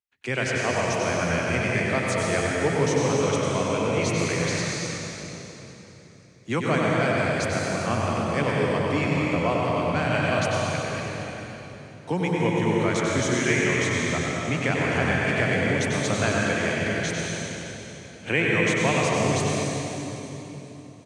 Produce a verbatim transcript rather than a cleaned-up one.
Keräsi avauspäivänä eniten katsojia koko suoratoistopalvelun historiassa. Jokainen päätäjistä on antanut elokuvan tiimoilta valtavan määrän haastatteluja. Comic Book-julkaisu kysyi Reynoldsilta, mikä on hänen ikävin muistonsa näyttelijätyöstä. Reynolds palasi muistoon.